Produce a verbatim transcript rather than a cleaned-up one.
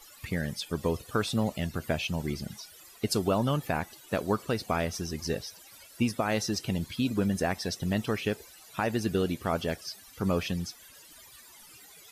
appearance for both personal and professional reasons. It's a well-known fact that workplace biases exist. These biases can impede women's access to mentorship, high-visibility projects, promotions,